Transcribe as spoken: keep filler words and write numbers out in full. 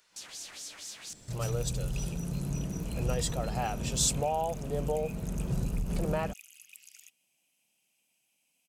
My list of a nice car to have. It's just small, nimble, kind of mad.